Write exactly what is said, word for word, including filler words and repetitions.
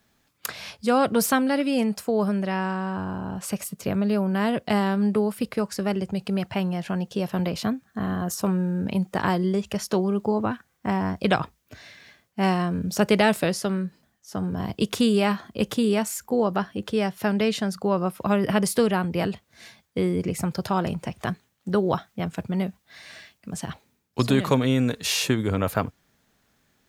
Ja, då samlade vi in tvåhundrasextiotre miljoner. Då fick vi också väldigt mycket mer pengar från IKEA Foundation, som inte är lika stor gåva idag. Så att det är därför som, som IKEA, IKEAs gåva, IKEA Foundations gåva hade större andel i liksom totala intäkten då jämfört med nu, kan man säga. Och du kom in tjugohundrafem?